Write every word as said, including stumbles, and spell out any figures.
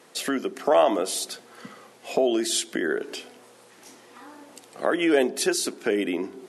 through the promised Holy Spirit. Are you anticipating